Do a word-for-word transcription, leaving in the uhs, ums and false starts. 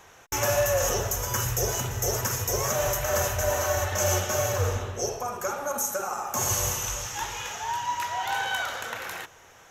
Gangnam Style.